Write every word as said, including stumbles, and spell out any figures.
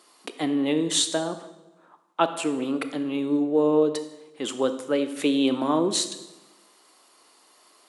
a new step, uttering a new word is what they fear most.